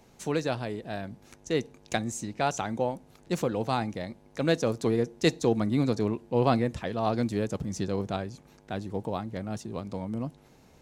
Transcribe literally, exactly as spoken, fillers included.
副咧就係誒即係近視加散光，一副老花眼鏡。咁咧就做嘢即係做文件工作就攞翻眼鏡睇啦，跟住咧就平時就會戴戴住嗰個眼鏡啦，持續運動咁樣咯。